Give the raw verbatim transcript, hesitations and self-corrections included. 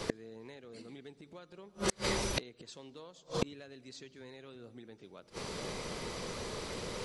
de enero del dos mil veinticuatro, eh, que son dos, y la del dieciocho de enero de dos mil veinticuatro.